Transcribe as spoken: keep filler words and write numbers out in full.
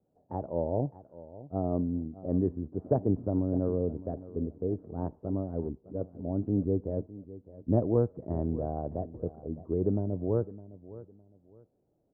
at all. At all. Um, and this is the second summer in a row that that's been the case. Last summer, I was just launching J C A S Network, and uh, that took a great amount of work.